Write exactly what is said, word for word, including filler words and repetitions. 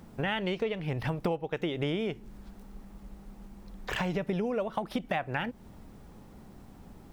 หน้านี้ก็ยังเห็นทำตัวปกติดีใครจะไปรู้แล้วว่าเขาคิดแบบนั้น